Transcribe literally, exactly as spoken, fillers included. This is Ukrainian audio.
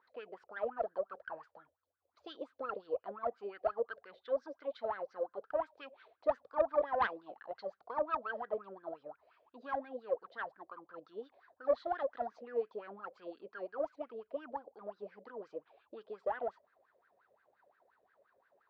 Стебуська у народу подкаста. Всі історії емоції та випадки, що зустрічаються у подкасті, частково реальні, а частково вигадані мною. Я не є учасником подій, лише ретранслюю ті емоції і той досвід, який був у моїх друзів, які зараз